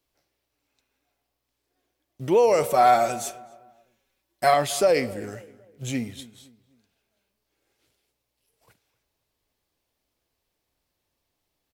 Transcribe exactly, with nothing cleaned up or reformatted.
glorifies our Savior, Jesus.